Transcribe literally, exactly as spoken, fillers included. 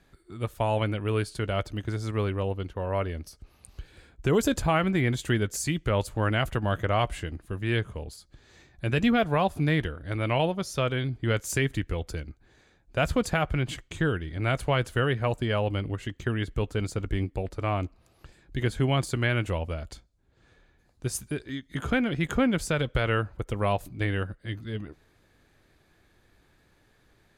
the following that really stood out to me because this is really relevant to our audience. There was a time in the industry that seatbelts were an aftermarket option for vehicles. And then you had Ralph Nader, and then all of a sudden you had safety built in. That's what's happened in security, and that's why it's a very healthy element where security is built in instead of being bolted on. Because who wants to manage all that? This you, you couldn't he couldn't have said it better with the Ralph Nader.